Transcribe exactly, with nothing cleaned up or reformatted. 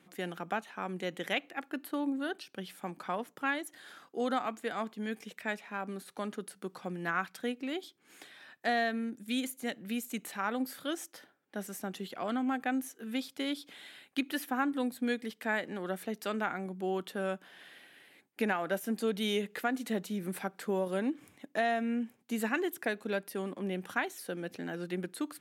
wir einen Rabatt haben, der direkt abgezogen wird, sprich vom Kaufpreis, oder ob wir auch die Möglichkeit haben, Skonto zu bekommen nachträglich. Ähm, wie ist die, wie ist die Zahlungsfrist? Das ist natürlich auch nochmal ganz wichtig. Gibt es Verhandlungsmöglichkeiten oder vielleicht Sonderangebote? Genau, das sind so die quantitativen Faktoren. Ähm, diese Handelskalkulation, um den Preis zu ermitteln, also den Bezugspreis